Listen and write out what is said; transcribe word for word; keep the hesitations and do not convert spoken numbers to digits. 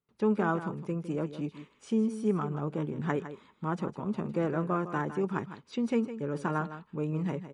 宗教同政治有住千絲萬縷嘅聯繫。馬槽廣場嘅兩個大招牌宣稱耶路撒冷永遠係